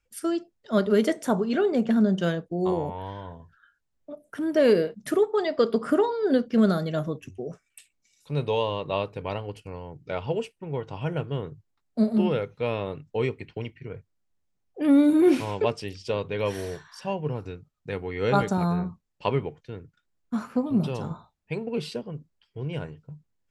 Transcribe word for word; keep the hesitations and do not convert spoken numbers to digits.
스위, 어, 외제차 뭐 이런 얘기 하는 줄 알고. 아, 어, 근데 들어보니까 또 그런 느낌은 아니라서 주고. 근데 너가 나한테 말한 것처럼 내가 하고 싶은 걸 다 하려면 응, 또 응. 약간 어이없게 돈이 필요해. 음, 어, 맞지. 진짜 내가 뭐 사업을 하든 내가 뭐 여행을 가든 맞아. 밥을 먹든 아, 그건 진짜 맞아. 행복의 시작은 돈이 아닐까?